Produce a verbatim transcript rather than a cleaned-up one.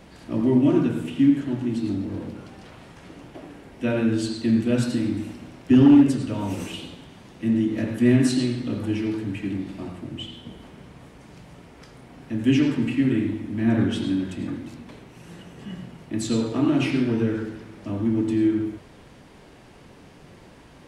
Uh, we're one of the few companies in the world that is investing billions of dollars in the advancing of visual computing platforms. And visual computing matters in entertainment. And so I'm not sure whether uh, we will do